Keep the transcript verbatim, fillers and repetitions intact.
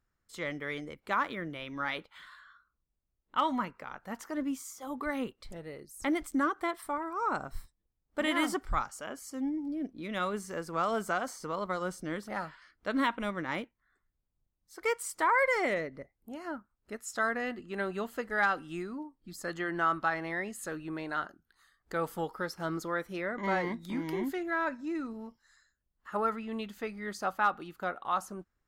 gendering. They've got your name right. Oh my God, that's going to be so great. It is. And it's not that far off. But yeah. It is a process. And you, you know, as, as well as us, as well as our listeners, yeah, doesn't happen overnight. So get started. Yeah, get started. You know, you'll figure out you. You said you're non-binary, so you may not go full Chris Hemsworth here. But mm-hmm. you can figure out you however you need to figure yourself out. But you've got awesome